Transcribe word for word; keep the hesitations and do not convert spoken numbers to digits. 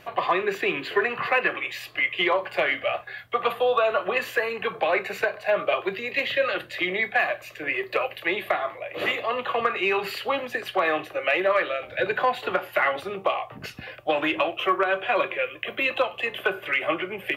behind the scenes for an incredibly spooky October. But before then, we're saying goodbye to September with the addition of two new pets to the Adopt Me family. The uncommon eel swims its way onto the main island at the cost of a thousand bucks, while the ultra rare pelican could be adopted for three hundred fifty